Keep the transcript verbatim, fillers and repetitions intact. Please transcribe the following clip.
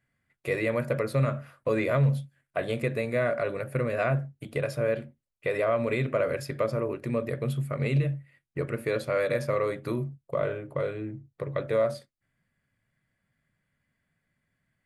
¿Qué día muere esta persona? O digamos, alguien que tenga alguna enfermedad y quiera saber qué día va a morir para ver si pasa los últimos días con su familia. Yo prefiero saber esa, bro. ¿Y tú? ¿Cuál, cuál, por cuál te vas?